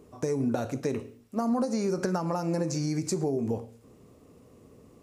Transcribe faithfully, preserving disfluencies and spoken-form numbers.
ഉണ്ടാക്കി തരും. നമ്മുടെ ജീവിതത്തിൽ നമ്മൾ അങ്ങനെ ജീവിച്ചു പോകുമ്പോൾ